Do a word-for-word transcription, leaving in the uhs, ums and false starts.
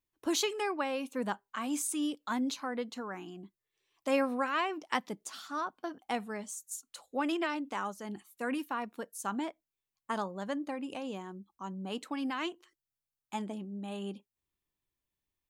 Pushing their way through the icy, uncharted terrain, they arrived at the top of Everest's twenty-nine thousand thirty-five foot summit at eleven thirty a m on May twenty-ninth, and they made